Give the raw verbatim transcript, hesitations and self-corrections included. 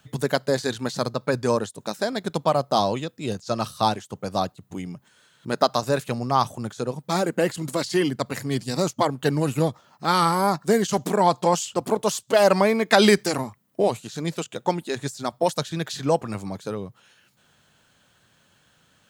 από δεκατέσσερις με σαράντα πέντε ώρες το καθένα και το παρατάω. Γιατί έτσι, σαν αχάριστο παιδάκι που είμαι. Μετά τα αδέρφια μου να έχουν, ξέρω εγώ, πάρε παίξει με τη Βασίλη τα παιχνίδια. Δεν σου πάρουμε καινούριο. Α, δεν είσαι ο πρώτος. Το πρώτο σπέρμα είναι καλύτερο. Όχι, συνήθως και ακόμη και στην απόσταξη είναι ξυλόπνευμα, ξέρω εγώ.